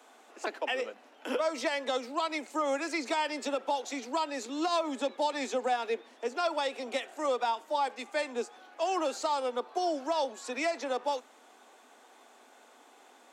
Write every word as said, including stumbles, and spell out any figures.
It's a compliment. Grosjean goes running through, and as he's going into the box, he's run, there's loads of bodies around him. There's no way he can get through about five defenders. All of a sudden, the ball rolls to the edge of the box.